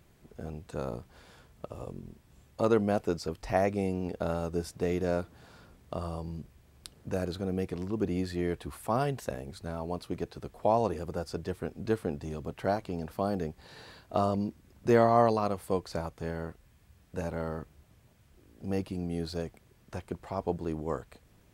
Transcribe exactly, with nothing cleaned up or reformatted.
and uh, um, other methods of tagging uh, this data um, that is going to make it a little bit easier to find things. Now, once we get to the quality of it, that's a different different deal. But tracking and finding, um, there are a lot of folks out there that are making music that could probably work.